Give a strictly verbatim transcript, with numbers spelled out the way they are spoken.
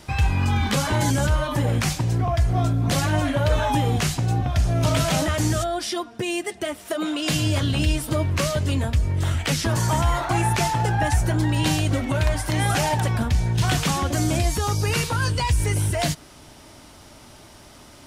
But I love it, but I love it. And I know she'll be the death of me, at least we'll both be numb. And she'll always get the best of me, the worst is yet to come. All the misery was necessary.